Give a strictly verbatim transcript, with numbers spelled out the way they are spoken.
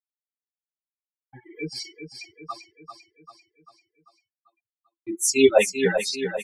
You can see like you're like you're like